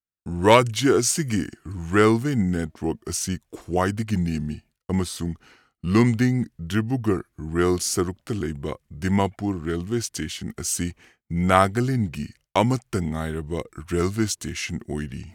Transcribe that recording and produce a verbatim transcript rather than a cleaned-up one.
ꯔꯥꯖ꯭ꯌ ꯑꯁꯤꯒꯤ railway network ꯑꯁꯤ ꯈ꯭ꯋꯥꯏꯗꯒꯤ ꯅꯦꯝꯃꯤ ꯑꯃꯁꯨꯡ ꯂꯨꯝꯗꯤꯡ-ꯗꯤꯕ꯭ꯔꯨꯒꯔꯍ ꯔꯦꯜ ꯁꯔꯨꯛꯇ ꯂꯩꯕ ꯗꯤꯃꯥꯄꯨꯔ ꯔꯦꯜꯋꯦ ꯁ꯭ꯇꯦꯁꯟ ꯑꯁꯤ ꯅꯥꯒꯥꯂꯦꯟꯗꯒꯤ ꯑꯃꯠꯇ ꯉꯥꯏꯔꯕ ꯔꯦꯜꯋꯦ ꯁ꯭ꯇꯦꯁꯟ ꯑꯣꯏꯔꯤ꯫